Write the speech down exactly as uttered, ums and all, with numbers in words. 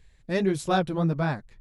Andrew slapped him on the back.